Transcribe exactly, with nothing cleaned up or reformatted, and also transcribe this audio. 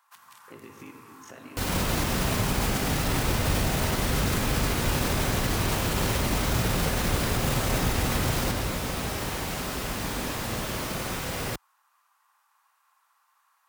es decir, salir.